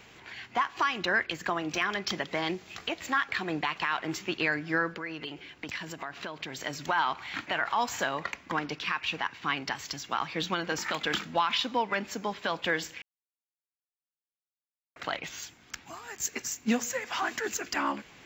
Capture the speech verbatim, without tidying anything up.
That fine dirt is going down into the bin. It's not coming back out into the air you're breathing because of our filters as well that are also going to capture that fine dust as well. Here's one of those filters, washable, rinsable filters. Place. Well, it's, it's, you'll save hundreds of dollars.